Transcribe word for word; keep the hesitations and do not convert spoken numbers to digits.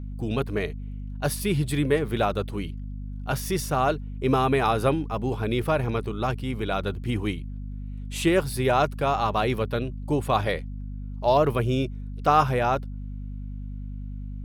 हुकूमत में अस्सी हिजरी में विलादत हुई। अस्सी साल इमाम आज़म अबू हनीफ़ा रहमतुल्लाह की विलादत भी हुई। शेख ज़ियाद का आबाई वतन कूफ़ा है और वहीं ताहयात